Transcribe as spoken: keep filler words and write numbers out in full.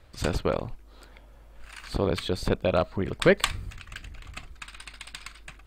as well. So let's just set that up real quick.